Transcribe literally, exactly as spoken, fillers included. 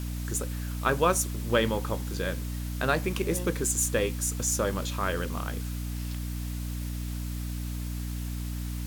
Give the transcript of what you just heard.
because like, I was way more confident, and I think it is because the stakes are so much higher in life.